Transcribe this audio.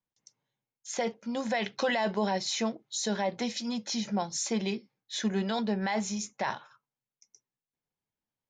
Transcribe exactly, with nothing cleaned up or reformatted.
Cette nouvelle collaboration sera définitivement scellée sous le nom de Mazzy Star.